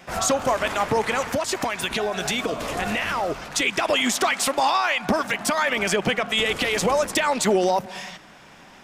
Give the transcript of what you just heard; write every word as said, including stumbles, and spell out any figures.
So far, but not broken out. Flusha finds the kill on the Deagle. And now, J W strikes from behind. Perfect timing as he'll pick up the A K as well. It's down to Olof.